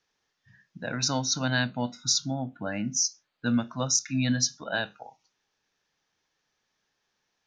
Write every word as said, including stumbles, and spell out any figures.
There is also an airport for small planes, the McCluskey Municipal Airport.